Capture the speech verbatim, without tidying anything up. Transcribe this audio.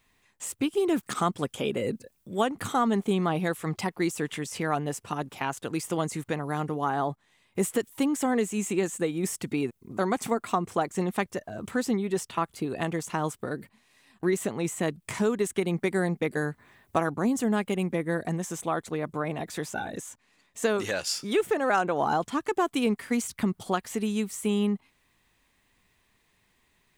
Speaking of complicated, one common theme I hear from tech researchers here on this podcast, at least the ones who've been around a while, is that things aren't as easy as they used to be. They're much more complex. And in fact, a person you just talked to, Anders Heilsberg, recently said code is getting bigger and bigger, but our brains are not getting bigger, and this is largely a brain exercise. So yes. You've been around a while. Talk about the increased complexity you've seen.